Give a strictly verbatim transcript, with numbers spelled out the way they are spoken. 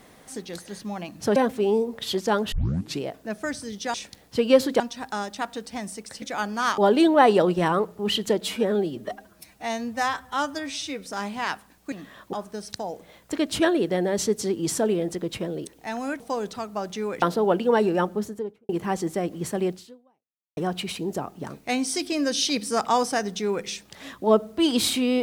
This morning. 首先福音十章十节。The first is John. 所以耶稣讲，呃 ，Chapter ten, sixteen are not. 我另外有羊，不是这圈里的。And that other sheep I have of this fold. 这个圈里的呢，是指以色列人这个圈里。And when we talk about Jewish. 讲说我另外有羊，不是这个圈里，他是在以色列之外，要去寻找羊。And seeking the sheep outside the Jewish. 我必须